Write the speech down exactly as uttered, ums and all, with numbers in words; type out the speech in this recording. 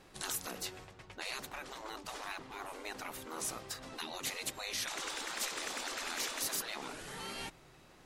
Достать. Но я отпрыгнул на добрые пару метров назад. На очередь по еще одному противнику, подбирающемуся слева.